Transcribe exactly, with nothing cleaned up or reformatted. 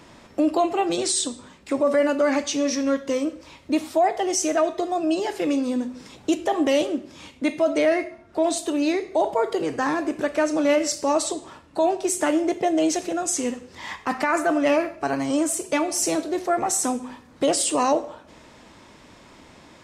um compromisso que o governador Ratinho Júnior tem de fortalecer a autonomia feminina e também de poder construir oportunidade para que as mulheres possam conquistar independência financeira. A Casa da Mulher Paranaense é um centro de formação pessoal,